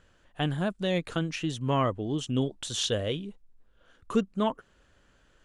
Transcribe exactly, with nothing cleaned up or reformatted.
and have their country's marbles naught to say? Could not